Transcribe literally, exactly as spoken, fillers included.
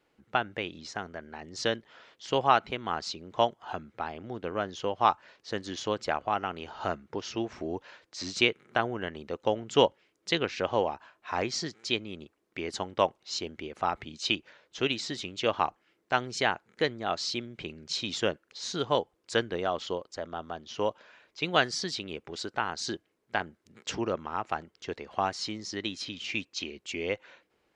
半辈以上的男生，说话天马行空，很白目的乱说话，甚至说假话让你很不舒服，直接耽误了你的工作。这个时候啊，还是建议你别冲动，先别发脾气，处理事情就好。当下更要心平气顺，事后真的要说再慢慢说。尽管事情也不是大事，但出了麻烦就得花心思力气去解决。